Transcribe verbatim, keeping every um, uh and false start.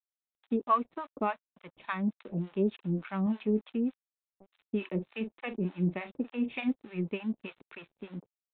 He also got the chance to engage in ground duties. He assisted in investigations within his precinct.